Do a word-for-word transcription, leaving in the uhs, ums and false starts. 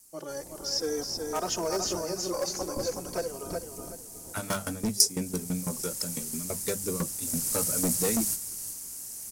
مرة بس معرفش هو هينزل هينزل اصلا اجزاء تانية ولا لا. انا انا نفسي ينزل منه اجزاء تانية، لان انا بجد ببقى متضايق